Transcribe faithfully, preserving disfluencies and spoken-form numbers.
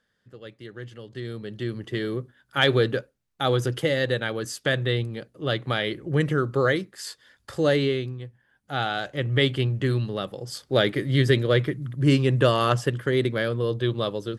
the like the original Doom and Doom two, I would I was a kid and I was spending like my winter breaks playing uh and making Doom levels. Like using like being in DOS and creating my own little Doom levels. It